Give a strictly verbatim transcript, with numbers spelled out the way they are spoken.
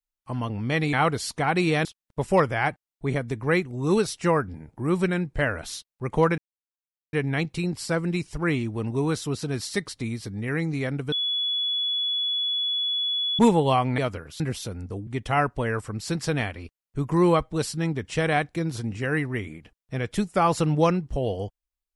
among many out of Scotty, and before that, we had the great Louis Jordan, Groovin' in Paris, recorded in nineteen seventy-three when Louis was in his sixties and nearing the end of his Move along the others. Anderson, the guitar player from Cincinnati, who grew up listening to Chet Atkins and Jerry Reed. In a two thousand one poll,